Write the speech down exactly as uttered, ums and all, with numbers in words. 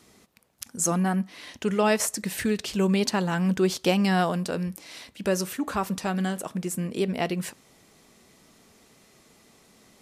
sondern du läufst gefühlt kilometerlang durch Gänge und ähm, wie bei so Flughafenterminals, auch mit diesen ebenerdigen